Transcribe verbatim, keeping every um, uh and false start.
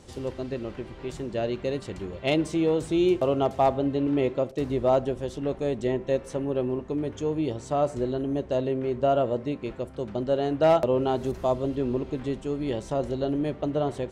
कंदे नोटिफिकेशन जारी करे छडियो है। एनसीओसी कोरोना पाबंदियुनि में एक हफ़्ते जी वाध जो फ़ैसिलो कयो, जंहिं तहत समूरे मुल्क में चोवीह हसास ज़िलनि में तइलीमी इदारा वधीक हिकु हफ़्तो बंदि रहंदा। कोरोना जूं पाबंदियूं मुल्क जे चोवीह हसास ज़िलनि में पंद्रहं